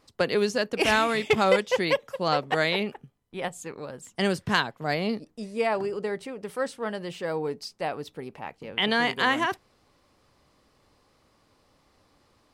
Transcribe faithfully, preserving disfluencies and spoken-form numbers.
But it was at the Bowery Poetry Club, right? Yes, it was. And it was packed, right? Yeah, we there were two. The first run of the show, was that was pretty packed. Yeah, and I, I have